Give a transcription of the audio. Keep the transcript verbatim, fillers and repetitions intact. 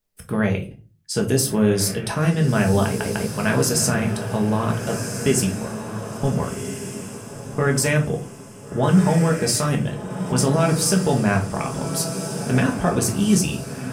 Great. So this was a time in my life when I was assigned a lot of busy work, homework. For example, one homework assignment was a lot of simple math problems. The math part was easy,